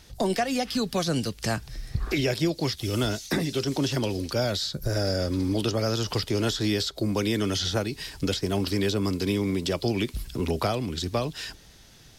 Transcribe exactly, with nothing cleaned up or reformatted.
O encara hi ha qui ho posa en dubte? Hi ha qui ho qüestiona, i tots en coneixem algun cas. Eh, moltes vegades es qüestiona si és convenient o necessari destinar uns diners a mantenir un mitjà públic, local, municipal,